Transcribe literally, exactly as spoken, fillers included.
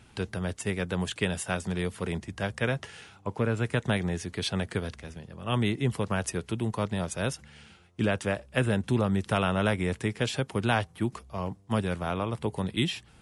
kötöttem egy céget, de most kéne száz millió forint hitelkeret, akkor ezeket megnézzük, és ennek következménye van. Ami információt tudunk adni, az ez, illetve ezen túl, ami talán a legértékesebb, hogy látjuk a magyar vállalatokon is,